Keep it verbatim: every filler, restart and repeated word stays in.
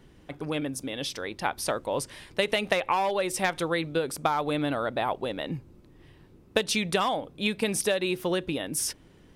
like the women's ministry type circles. They think they always have to read books by women or about women. But you don't. You can study Philippians.